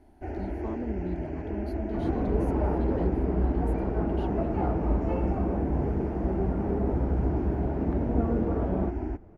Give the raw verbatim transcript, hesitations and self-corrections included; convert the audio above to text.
Die Formen wie Ladungsunterschiede sind viel wertvoller als die optischen Barrieren.